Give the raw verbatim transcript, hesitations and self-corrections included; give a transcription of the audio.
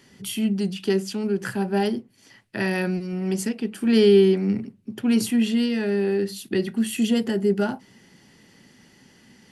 d'études, d'éducation, de travail. Euh, mais c'est vrai que tous les, tous les sujets, euh, su- bah, du coup, sujettes à débat,